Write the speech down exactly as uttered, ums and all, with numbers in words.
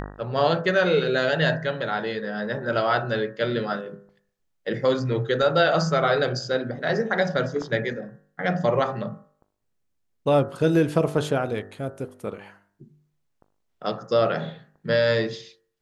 طب ما هو كده ال- الأغاني هتكمل علينا، يعني احنا لو قعدنا نتكلم عن الحزن وكده ده يأثر علينا بالسلب. احنا عايزين حاجة تفرفشنا كده، حاجة تفرحنا. طيب خلي الفرفشة عليك، هات اقترح. أقترح، ماشي.